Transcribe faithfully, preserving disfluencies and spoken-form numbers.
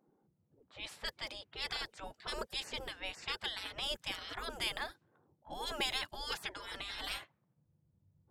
जिस तरीके दा जोखम किश निवेशक लैने गी त्यार होंदे न, ओह् मेरे होश डुआने आह्ला ऐ।